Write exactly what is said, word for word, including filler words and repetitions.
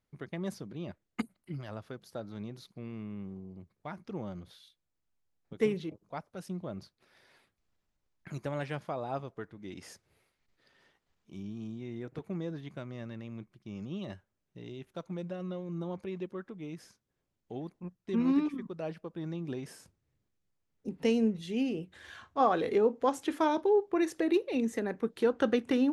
Porque a minha sobrinha, ela foi para os Estados Unidos com quatro anos. Foi com Entendi. quatro para cinco anos. Então ela já falava português. E eu tô com medo de ir com a minha neném muito pequenininha e ficar com medo dela não, não aprender português. Ou ter muita Hum, dificuldade para aprender inglês. entendi. Olha, eu posso te falar por, por experiência, né? Porque eu também tenho